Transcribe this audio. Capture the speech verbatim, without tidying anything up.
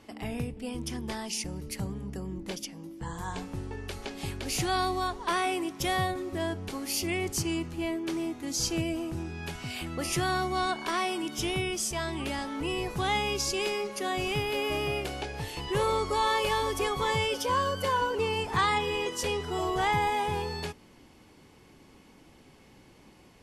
耳边唱那首冲动的惩罚。我说我爱你真的不是欺骗你的心，我说我爱你只想让你回心转意。如果有天会找到你爱已经枯萎，